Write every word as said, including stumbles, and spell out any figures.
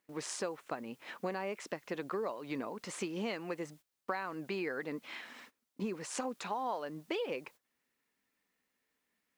It was so funny when I expected a girl, you know, to see him with his brown beard, and he was so tall and big.